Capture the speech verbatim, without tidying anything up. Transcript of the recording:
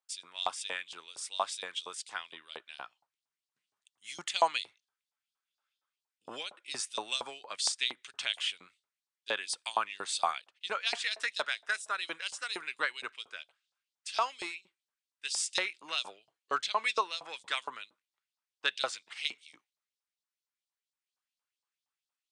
in Los Angeles, Los Angeles County right now. You tell me, what is the level of state protection that is on your side? You know, actually, I take that back. That's not even that's not even a great way to put that. Tell me the state level, or tell me the level of government that doesn't hate you.